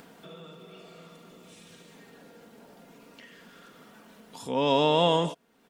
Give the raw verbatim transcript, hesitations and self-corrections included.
خاف